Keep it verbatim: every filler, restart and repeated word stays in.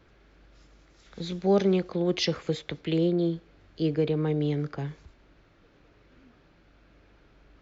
сборник лучших выступлений игоря маменко